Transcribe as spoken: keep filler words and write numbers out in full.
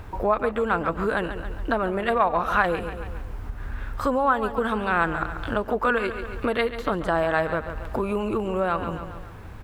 กูว่าไปดูหนังกับเพื่อนแต่มันไม่ได้บอกว่าใครคือเมื่อวานนี้กูทำงานอะแล้วกูก็เลยไม่ได้สนใจอะไรแบบกูยุ่งๆด้วยอะมึง